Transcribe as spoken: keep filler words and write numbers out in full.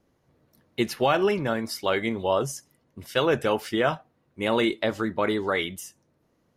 Its widely known slogan was, In Philadelphia, nearly everybody reads.